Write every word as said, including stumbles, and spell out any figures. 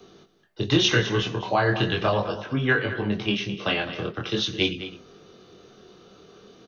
The district was required to develop a three-year implementation plan for the participating